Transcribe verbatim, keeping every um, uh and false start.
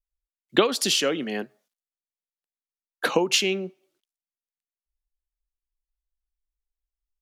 Goes to show you, man, coaching